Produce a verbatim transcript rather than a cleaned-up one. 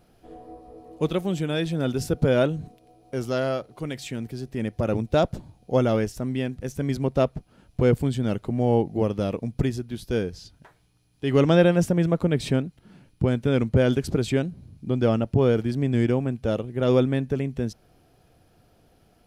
Otra función adicional de este pedal es la conexión que se tiene para un tap, o a la vez también este mismo tap puede funcionar como guardar un preset de ustedes. De igual manera, en esta misma conexión pueden tener un pedal de expresión donde van a poder disminuir o aumentar gradualmente la intensidad.